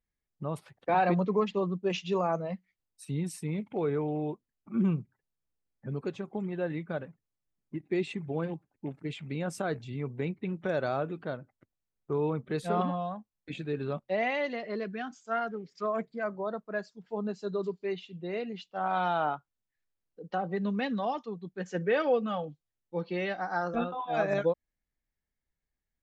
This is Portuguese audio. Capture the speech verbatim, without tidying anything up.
Nossa, que Cara, é pe- muito gostoso o peixe de lá, né? sim, sim, pô, eu eu nunca tinha comido ali, cara. E peixe bom, é o, o peixe bem assadinho, bem temperado, cara. Tô impressionado com Aham. o peixe deles, ó. É, ele, é ele é bem assado, só que agora parece que o fornecedor do peixe dele está tá vindo menor, tu, tu percebeu ou não? Porque a- a- Não, a- as é, bo-